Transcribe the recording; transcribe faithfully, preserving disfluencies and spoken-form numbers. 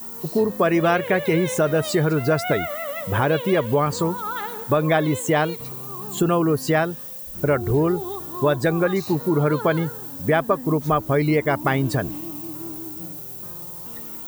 कुकुर परिवारका केही सदस्यहरू जस्तै भारतीय ब्वाँसो, बङ्गाली स्याल, सुनौलो स्याल र ढोल वा जङ्गली कुकुरहरू पनि व्यापक रूपमा फैलिएका पाइन्छन्।